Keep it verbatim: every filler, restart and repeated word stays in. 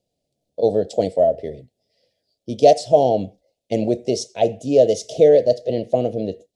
over a twenty-four hour period. He gets home, and with this idea, this carrot that's been in front of him, that